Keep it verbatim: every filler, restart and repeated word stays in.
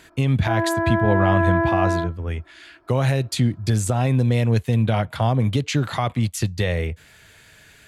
impacts the people around him positively. Go ahead to design the man within dot com and get your copy today.